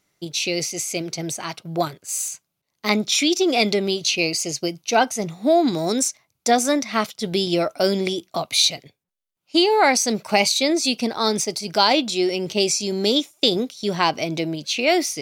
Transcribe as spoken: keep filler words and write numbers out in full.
endometriosis symptoms at once. And treating endometriosis with drugs and hormones doesn't have to be your only option. Here are some questions you can answer to guide you in case you may think you have endometriosis.